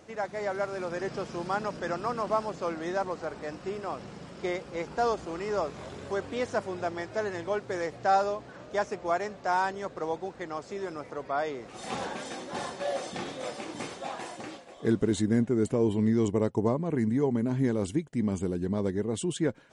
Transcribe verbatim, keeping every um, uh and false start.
Acá hay que hablar de los derechos humanos, pero no nos vamos a olvidar los argentinos que Estados Unidos fue pieza fundamental en el golpe de Estado que hace cuarenta años provocó un genocidio en nuestro país. El presidente de Estados Unidos, Barack Obama, rindió homenaje a las víctimas de la llamada Guerra Sucia